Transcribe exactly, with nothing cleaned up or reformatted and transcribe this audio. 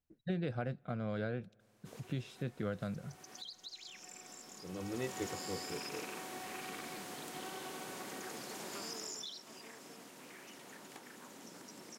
で、で、腫れ、あの、やれ、呼吸してって言われたんだ。まあ、胸っていうか、そうそうそう。